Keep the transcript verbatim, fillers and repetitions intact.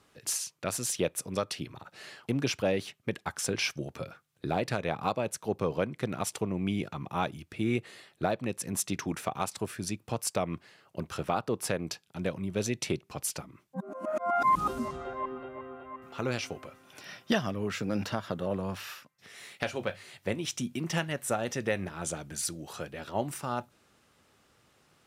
Das ist jetzt unser Thema. Im Gespräch mit Axel Schwope, Leiter der Arbeitsgruppe Röntgenastronomie am A I P, Leibniz-Institut für Astrophysik Potsdam und Privatdozent an der Universität Potsdam. Hallo Herr Schwope. Ja, hallo, schönen guten Tag, Herr Dorloff. Herr Schwope, wenn ich die Internetseite der NASA besuche, der Raumfahrt